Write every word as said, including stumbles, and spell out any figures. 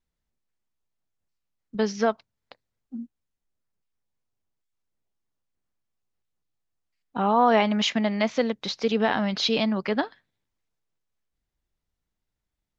بالظبط. اه، يعني مش من الناس اللي بتشتري بقى من شي ان وكده.